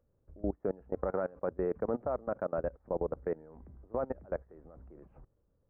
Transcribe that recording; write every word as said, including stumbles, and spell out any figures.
У сённяшняй праграме падзеі каментар на канале Свабода Прэміум. З вами Алексей Знаскевич.